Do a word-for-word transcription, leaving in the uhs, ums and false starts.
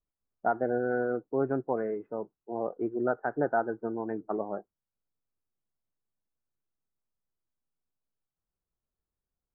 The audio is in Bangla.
তাদের প্রয়োজন পড়ে এইসব। আহ, এগুলা থাকলে তাদের জন্য অনেক ভালো হয়।